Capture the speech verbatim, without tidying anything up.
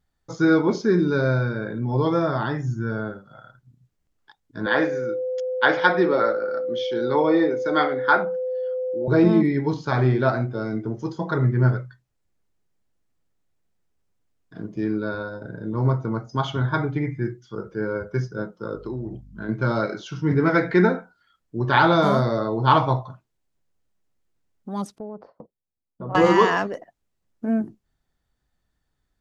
بس بص ال- الموضوع ده عايز، يعني عايز عايز حد يبقى مش اللي هو ايه سامع من حد وجاي امم. يبص عليه. لا، انت انت المفروض تفكر من دماغك. يعني انت ال- اللي هو ما ت- ما تسمعش من حد وتيجي تت- ت- تسأل ت- تقول. يعني انت شوف من دماغك كده وتعالى اه، وتعالى فكر. مظبوط. طب بص، و... مم.